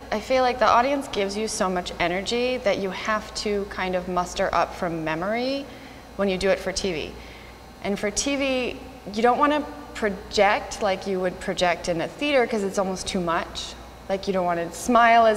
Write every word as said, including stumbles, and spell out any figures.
I feel like the audience gives you so much energy that you have to kind of muster up from memory when you do it for T V. And for T V, you don't want to project like you would project in a theater because it's almost too much. Like you don't want to smile as